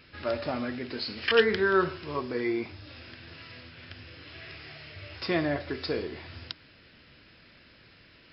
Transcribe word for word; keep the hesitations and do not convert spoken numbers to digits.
By the time I get this in the freezer, it'll be ten after two.